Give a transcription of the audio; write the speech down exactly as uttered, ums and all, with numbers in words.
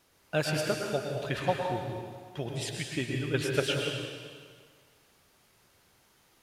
insista pour rencontrer Franco pour discuter des nouvelles stations.